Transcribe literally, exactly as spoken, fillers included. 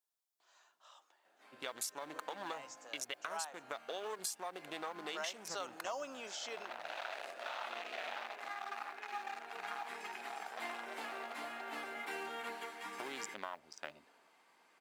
The Islamic Ummah is the aspect that all Islamic denominations right? have. So knowing you shouldn't. Who is Imam Hussein?